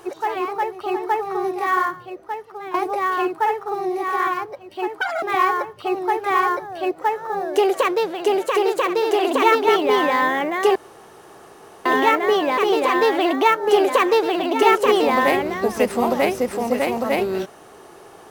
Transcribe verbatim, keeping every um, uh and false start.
s'effondrer, s'effondrer, s'effondrer.